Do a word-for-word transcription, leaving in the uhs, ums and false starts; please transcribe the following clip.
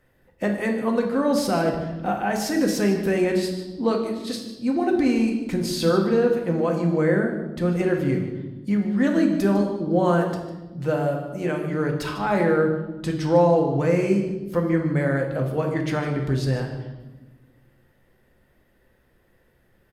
And and on the girls' side, uh, I say the same thing. I just, look, it's just, you want to be conservative in what you wear to an interview. You really don't want the, you know, your attire to draw away from your merit of what you're trying to present.